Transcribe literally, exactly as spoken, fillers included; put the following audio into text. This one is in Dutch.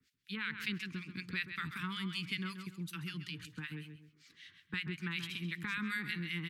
Ja, ik vind het een, een kwetsbaar verhaal in die zin ook. Je komt wel heel dicht bij, bij dit meisje in de kamer. En, en